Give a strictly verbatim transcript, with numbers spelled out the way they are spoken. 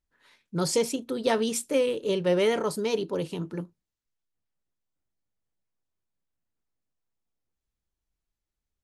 No sé si tú ya viste El bebé de Rosemary, por ejemplo.